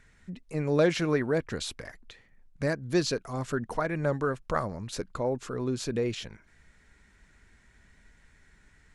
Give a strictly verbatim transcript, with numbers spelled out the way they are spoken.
In leisurely retrospect, that visit offered quite a number of problems that called for elucidation.